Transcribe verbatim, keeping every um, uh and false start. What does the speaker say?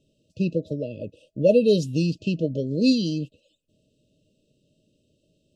people collide, what it is these people believe